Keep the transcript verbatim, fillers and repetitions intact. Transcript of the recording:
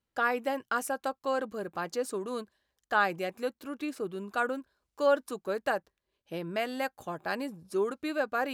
कायद्यान आसा तो कर भरपाचें सोडून कायद्यांतल्यो त्रुटी सोदून काडून कर चुकयतात हे मेल्ले खोटांनी जोडपी वेपारी.